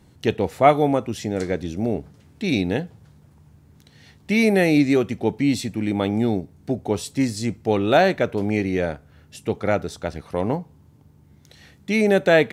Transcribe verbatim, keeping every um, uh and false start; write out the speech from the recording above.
Και το φάγωμα του συνεργατισμού τι είναι? Τι είναι η ιδιωτικοποίηση του λιμανιού που κοστίζει πολλά εκατομμύρια στο κράτος κάθε χρόνο? Τι είναι τα